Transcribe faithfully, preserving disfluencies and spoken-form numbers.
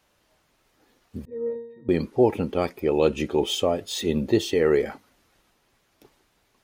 There are two important archaeological sites in this area.